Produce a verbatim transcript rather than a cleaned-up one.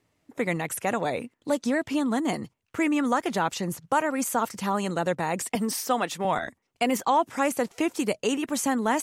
for your next getaway, like European linen, premium luggage options, buttery soft Italian leather bags, and so much more. And is all priced at fifty to eighty percent less